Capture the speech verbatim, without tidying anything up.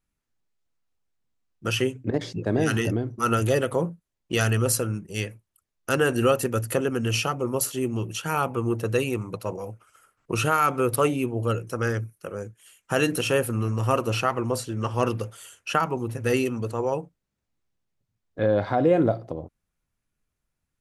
ماشي. ماشي، تمام يعني تمام. انا جاي لك اهو. يعني مثلا ايه، انا دلوقتي بتكلم ان الشعب المصري م- شعب متدين بطبعه، وشعب طيب وغير تمام تمام. هل انت شايف ان النهارده الشعب المصري النهارده شعب متدين بطبعه؟ آه، حاليا لا طبعا.